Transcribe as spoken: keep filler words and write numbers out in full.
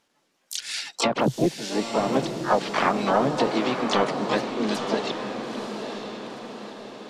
Er platzierte sich damit auf Rang neun der ewigen deutschen Besten mit